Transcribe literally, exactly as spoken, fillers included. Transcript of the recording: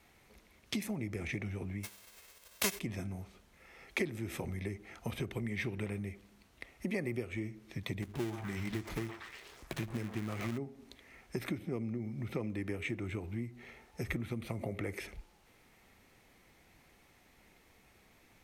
Qui sont les bergers d'aujourd'hui? Qu'est-ce qu'ils annoncent? Quel vœu formuler en ce premier jour de l'année? Eh bien, les bergers, c'était des pauvres, des illettrés, peut-être même des marginaux. Est-ce que nous sommes, nous, nous sommes des bergers d'aujourd'hui? Est-ce que nous sommes sans complexe?